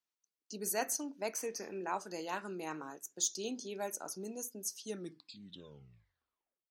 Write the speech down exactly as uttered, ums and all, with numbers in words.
Die Besetzung wechselte im Laufe der Jahre mehrmals, bestehend jeweils aus mindestens vier Mitgliedern.